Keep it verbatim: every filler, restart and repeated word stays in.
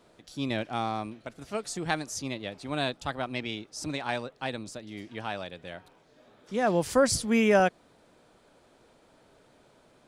the keynote. Um, but for the folks who haven't seen it yet, do you want to talk about maybe some of the items that you, you highlighted there? Yeah, well, first we uh,